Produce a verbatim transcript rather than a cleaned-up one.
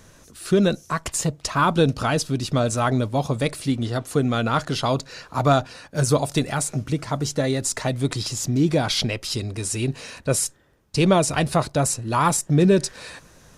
Für einen akzeptablen Preis würde ich mal sagen, eine Woche wegfliegen. Ich habe vorhin mal nachgeschaut, aber äh, so auf den ersten Blick habe ich da jetzt kein wirkliches Megaschnäppchen gesehen. Das Thema ist einfach das Last Minute.